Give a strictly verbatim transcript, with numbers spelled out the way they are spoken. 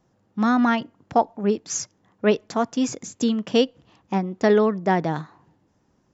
Marmite Pork Ribs Red Tortoise Steamed Cake and Telur Dadah